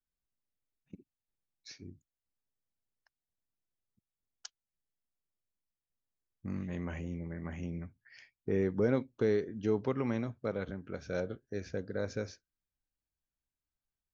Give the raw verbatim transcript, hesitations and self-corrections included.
Sí, mm, me imagino, me imagino. Eh, bueno, pues yo por lo menos para reemplazar esas grasas